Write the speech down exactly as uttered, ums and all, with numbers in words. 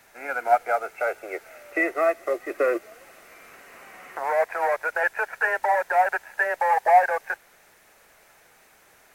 Yeah, there might be others chasing you. Cheers, mate. Talk to you soon. Roger, roger. Now, just stand by, David. Stand by, wait. I'll just...